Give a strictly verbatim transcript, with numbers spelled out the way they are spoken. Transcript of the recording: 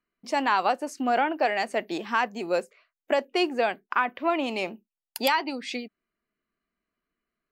च्या नावाचं स्मरण करण्यासाठी हा दिवस प्रत्येक जण आठवणीने या दिवशी